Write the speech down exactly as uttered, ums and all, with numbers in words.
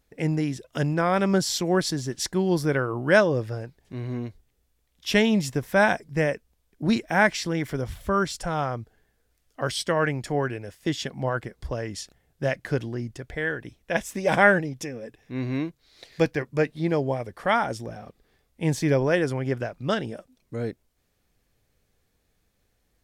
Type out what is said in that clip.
and these anonymous sources at schools that are irrelevant mm-hmm. change the fact that we actually, for the first time, are starting toward an efficient marketplace that could lead to parity. That's the irony to it. Mm-hmm. But the, but you know why the cry is loud. N C double A doesn't want to give that money up. Right.